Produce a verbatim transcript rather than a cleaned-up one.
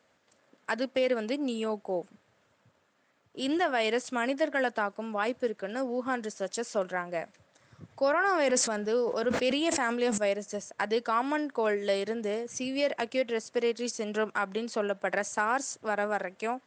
அது பேர் வந்து நியோகோவ். இந்த வைரஸ் மனிதர்களை தாக்கும் வாய்ப்பு இருக்குன்னு வூஹான் ரிசர்ச்சர்ஸ் சொல்கிறாங்க. கொரோனா வைரஸ் வந்து ஒரு பெரிய ஃபேமிலி ஆஃப் வைரஸஸ். அது காமன் கோல்டில் இருந்து சிவியர் அக்யூட் ரெஸ்பிரேட்டரி சிண்ட்ரோம் அப்படின்னு சொல்லப்படுற சார்ஸ் வர வரைக்கும்